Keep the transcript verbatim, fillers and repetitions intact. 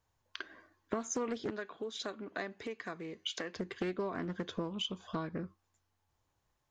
Was soll ich in der Großstadt mit einem Pkw? Stellte Gregor eine rhetorische Frage.